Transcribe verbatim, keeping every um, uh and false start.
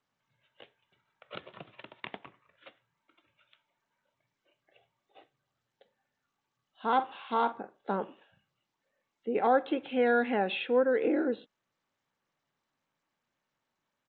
Hop, hop, thump. The Arctic hare has shorter ears